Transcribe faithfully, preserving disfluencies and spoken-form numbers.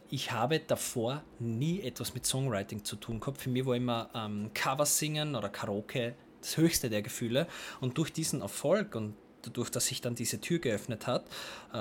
Ich habe davor nie etwas mit Songwriting zu tun gehabt. Für mich war immer ähm, Covers singen oder Karaoke das höchste der Gefühle. Und durch diesen Erfolg und dadurch, dass sich dann diese Tür geöffnet hat,